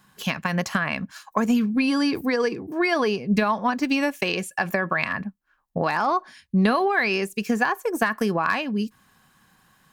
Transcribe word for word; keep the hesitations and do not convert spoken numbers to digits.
can't find the time, or they really, really, really don't want to be the face of their brand. Well, no worries, because that's exactly why we